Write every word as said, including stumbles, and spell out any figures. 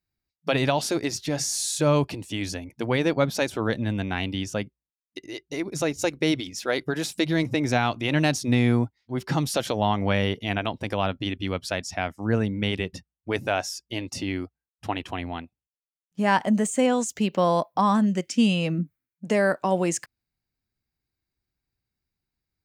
but it also is just so confusing. The way that websites were written in the nineties, like it, it was like, it's like babies, right? We're just figuring things out. The internet's new. We've come such a long way. And I don't think a lot of B two B websites have really made it with us into twenty twenty-one. Yeah. And the salespeople on the team, they're always